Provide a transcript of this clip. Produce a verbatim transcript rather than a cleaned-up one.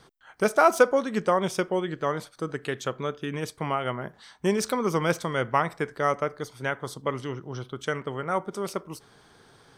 Те стават все по-дигитални, все по-дигитални, се питат да кетчъпнат и ние си помагаме. Ние не искаме да заместваме банките и така нататък, сме в някаква супер ожесточената война, опитваме се просто